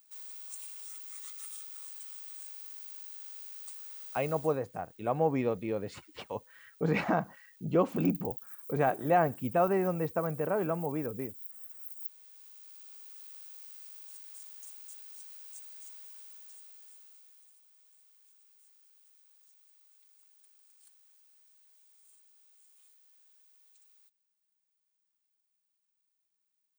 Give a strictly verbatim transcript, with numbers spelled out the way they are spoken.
Ahí no puede estar. Y lo han movido, tío, de sitio. O sea, yo flipo. O sea, le han quitado de donde estaba enterrado y lo han movido, tío.